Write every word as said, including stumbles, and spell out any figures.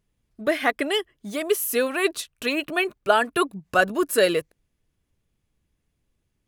بہٕ ہیٚکہٕ نہٕ ییمہ سیوریج ٹریٹمنٹ پلانٹُک بدبو ژٲلِتھ۔